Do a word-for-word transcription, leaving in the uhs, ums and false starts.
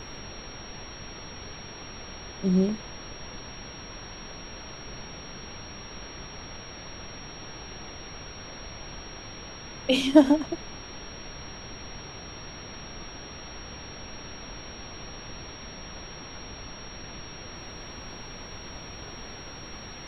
Mhm. Ja.